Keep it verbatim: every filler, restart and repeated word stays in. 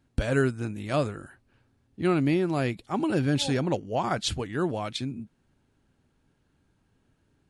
better than the other. You know what I mean? Like, I'm going to eventually, I'm going to watch what you're watching.